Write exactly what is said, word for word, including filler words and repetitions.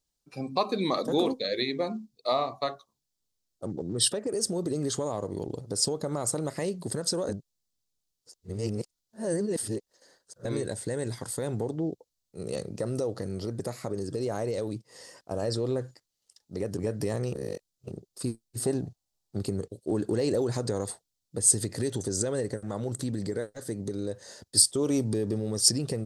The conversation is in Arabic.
كان قاتل مأجور فاكره؟ تقريبا، اه فاكره. مش فاكر اسمه ايه بالانجلش ولا عربي والله، بس هو كان مع سلمى حايك وفي نفس الوقت من ده من مم. الافلام اللي حرفيا برضو يعني جامده، وكان الريت بتاعها بالنسبه لي عالي قوي. انا عايز اقول لك بجد بجد يعني آه، في فيلم يمكن قل- قليل قوي حد يعرفه، بس فكرته في الزمن اللي كان معمول فيه بالجرافيك بال- بالستوري ب- بممثلين كان